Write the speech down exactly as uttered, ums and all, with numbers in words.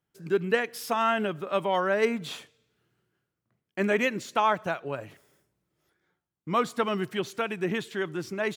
the next sign of, of our age, and they didn't start that way. Most of them, if you'll study the history of this nation,